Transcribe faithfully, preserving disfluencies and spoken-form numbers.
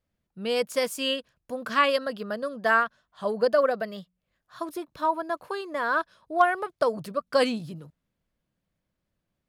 Match ꯑꯁꯤ ꯄꯨꯡꯈꯥꯏ ꯑꯃꯒꯤ ꯃꯅꯨꯡꯗ ꯍꯧꯒꯗꯧꯔꯕꯅꯤ꯫ ꯍꯧꯖꯤꯛ ꯐꯥꯎꯕ ꯅꯈꯣꯏꯅ ꯋꯥꯔꯝ ꯑꯞ ꯇꯧꯗ꯭ꯔꯤꯕ ꯀꯔꯤꯒꯤꯅꯣ?